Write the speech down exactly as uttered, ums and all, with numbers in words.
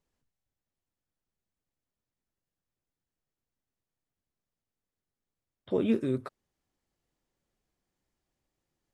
という